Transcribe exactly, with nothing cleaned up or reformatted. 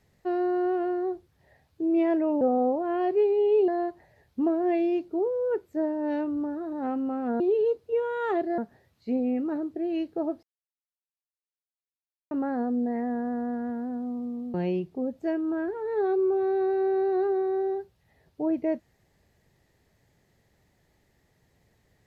म्यालो आरिया मैको mama itiara și m-am pricop mama mea. Măicuță mama, uite